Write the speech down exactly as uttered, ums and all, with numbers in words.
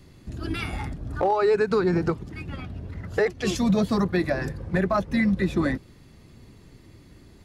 तूने ओ ये दे दो ये दे दो। एक टिश्यू दो सौ रुपए का है, मेरे पास तीन टिश्यू है।